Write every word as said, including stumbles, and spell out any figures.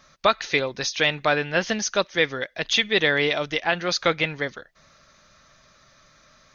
Buckfield is drained by the Nezinscot River, a tributary of the Androscoggin River.